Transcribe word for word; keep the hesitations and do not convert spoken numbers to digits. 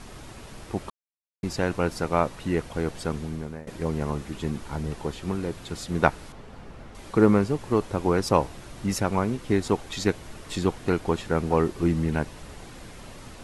북한 미사일 발사가 비핵화 협상 국면에 영향을 주진 않을 것임을 내비쳤습니다. 그러면서 그렇다고 해서 이 상황이 계속 지속, 지속될 것이란 걸 의미나